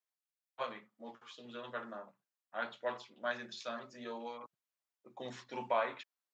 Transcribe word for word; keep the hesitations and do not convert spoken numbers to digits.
como eu costumo dizer, não perde nada. Há desportos mais interessantes e eu, como futuro pai,